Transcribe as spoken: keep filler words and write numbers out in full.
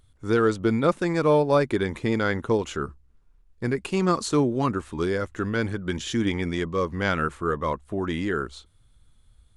There has been nothing at all like it in canine culture, and it came out so wonderfully after men had been shooting in the above manner for about forty years.